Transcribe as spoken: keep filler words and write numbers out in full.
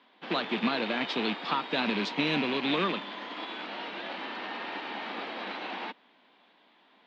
Like it might have actually popped out of his hand a little early.